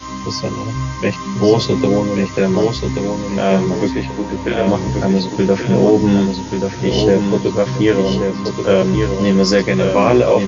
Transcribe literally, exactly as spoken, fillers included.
Das ist ja eine recht große Drohne, nicht der große Drohne, ähm, wirklich gute Bilder machen kann, also Bilder von oben, also Bilder von ich oben, fotografiere, ich fotografiere, ähm, nehme sehr gerne Wale auf